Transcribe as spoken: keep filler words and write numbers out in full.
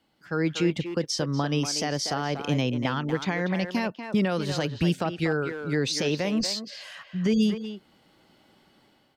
encourage you to put some money set aside in a non-retirement account, you know, just like beef up your, your savings. The